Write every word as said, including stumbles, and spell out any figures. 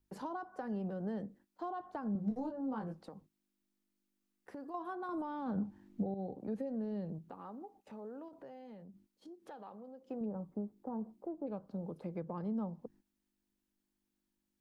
서랍장이면은 서랍장 문만 있죠. 그거 하나만 뭐 요새는 나무 결로 된 진짜 나무 느낌이랑 비슷한 스테디 같은 거 되게 많이 나오고